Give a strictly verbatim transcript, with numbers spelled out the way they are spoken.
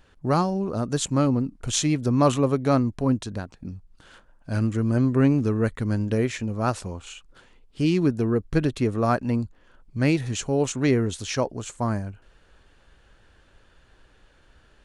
Raoul at this moment perceived the muzzle of a gun pointed at him, and remembering the recommendation of Athos, he, with the rapidity of lightning, made his horse rear as the shot was fired.